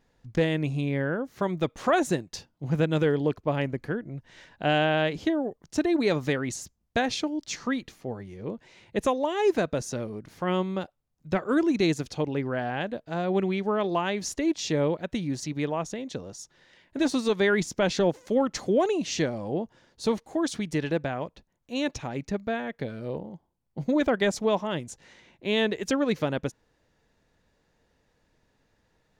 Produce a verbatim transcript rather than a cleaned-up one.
Ben here from the present with another look behind the curtain. Uh, here today we have a very special treat for you. It's a live episode from the early days of Totally Rad uh, when we were a live stage show at the U C B Los Angeles. And this was a very special four twenty show, so of course we did it about anti-tobacco with our guest Will Hines. And it's a really fun episode.